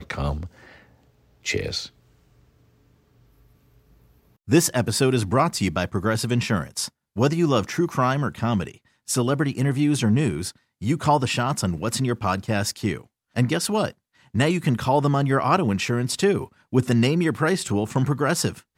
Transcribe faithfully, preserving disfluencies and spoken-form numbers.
com. Cheers. This episode is brought to you by Progressive Insurance. Whether you love true crime or comedy, celebrity interviews or news, you call the shots on what's in your podcast queue. And guess what? Now you can call them on your auto insurance too with the Name Your Price tool from Progressive.